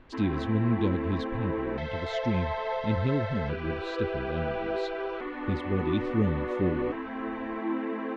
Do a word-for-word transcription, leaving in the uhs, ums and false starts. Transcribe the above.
Steersman dug his paddle into the stream and held hard with stiffened arms, his body thrown forward.